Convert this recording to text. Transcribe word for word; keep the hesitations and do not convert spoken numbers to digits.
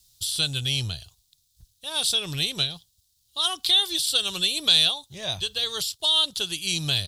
send an email. Yeah, I sent them an email. Well, I don't care if you sent them an email. Yeah. Did they respond to the email?